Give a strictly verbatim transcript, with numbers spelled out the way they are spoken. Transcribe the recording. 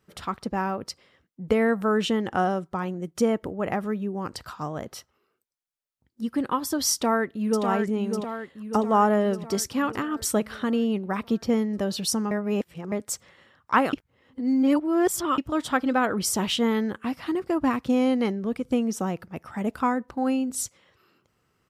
talked about their version of buying the dip, whatever you want to call it. You can also start utilizing start, start, a lot of start, discount start, apps like Honey and Rakuten. Those are some of my favorites. I knew was people are talking about a recession. I kind of go back in and look at things like my credit card points.